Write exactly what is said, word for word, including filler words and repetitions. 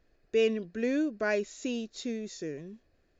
been blue by sea too soon.